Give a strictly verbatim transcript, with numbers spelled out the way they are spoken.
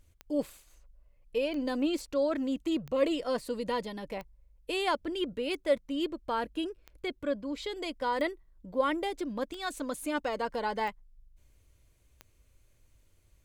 उफ्फ, एह् नमीं स्टोर नीति बड़ी असुविधाजनक ऐ। एह् अपनी बेतरतीब पार्किंग ते प्रदूशन दे कारण गुआंढै च मतियां समस्यां पैदा करा दा ऐ।